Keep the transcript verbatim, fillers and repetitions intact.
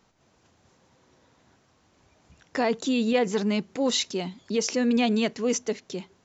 какие ядерные пушки если у меня нет выставки